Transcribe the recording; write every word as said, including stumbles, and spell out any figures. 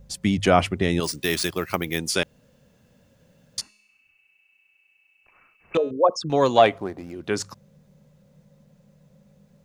Speed, Josh McDaniels, and Dave Ziegler coming in saying. So what's more likely to you? Does